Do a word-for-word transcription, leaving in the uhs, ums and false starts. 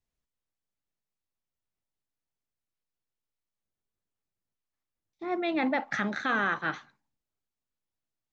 ใช่ไม่งั้นแบบค้างคาค่ะ